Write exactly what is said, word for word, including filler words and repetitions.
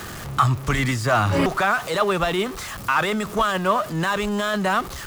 ampuliriza era we bali ab'emikwano n'ab'eŋŋanda